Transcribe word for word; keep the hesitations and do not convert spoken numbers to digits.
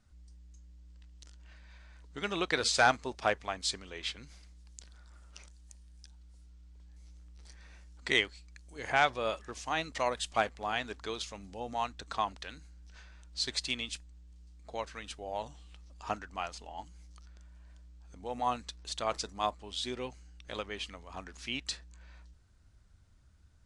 We're going to look at a sample pipeline simulation. Okay, we have a refined products pipeline that goes from Beaumont to Compton, sixteen inch quarter inch wall, one hundred miles long. The Beaumont starts at milepost zero, elevation of one hundred feet.